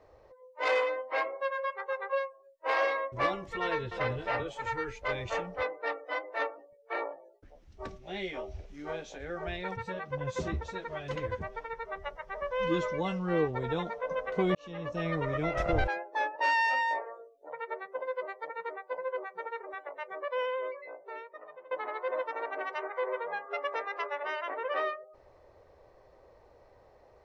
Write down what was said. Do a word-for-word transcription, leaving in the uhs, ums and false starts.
One flight attendant, this is her station. Mail, U S Air Mail, sit in this seat, sit right here. Just one rule, we don't push anything or we don't pull.